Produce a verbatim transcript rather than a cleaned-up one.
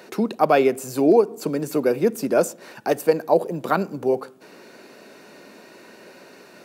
tut aber jetzt so, zumindest suggeriert sie das, als wenn auch in Brandenburg